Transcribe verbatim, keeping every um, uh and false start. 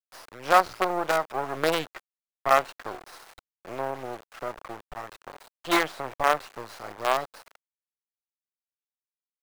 just load up or make particles, normal tropical particles. Here's some particles I got.